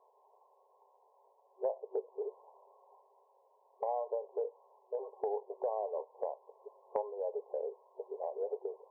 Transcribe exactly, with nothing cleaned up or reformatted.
Let the pictures. Now I'm going to import the dialogue track from the editor, if you like the editor.